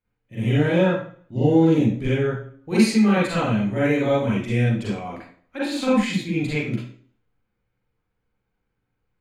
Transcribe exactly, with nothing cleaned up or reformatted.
And here I am, lonely and bitter, wasting my time writing about my damn dog. I just hope she's being taken